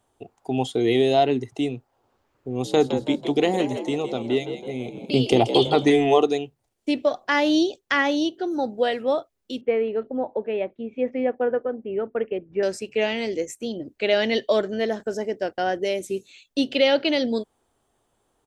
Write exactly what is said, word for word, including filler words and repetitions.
como se debe dar el destino. No sé, ¿tú, tú crees el destino también en, en que las cosas tienen un orden? Tipo, ahí, ahí como vuelvo y te digo como, ok, aquí sí estoy de acuerdo contigo porque yo sí creo en el destino, creo en el orden de las cosas que tú acabas de decir y creo que en el mundo